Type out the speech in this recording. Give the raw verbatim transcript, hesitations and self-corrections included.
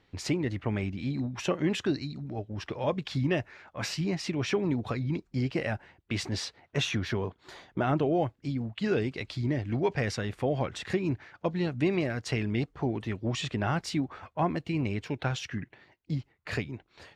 en seniordiplomat i E U, så ønskede E U at ruske op i Kina og sige, at situationen i Ukraine ikke er business as usual. Med andre ord, E U gider ikke, at Kina lurepasser i forhold til krigen og bliver ved med at tale med på det russiske narrativ om, at det er NATO, der er skyld i krigen.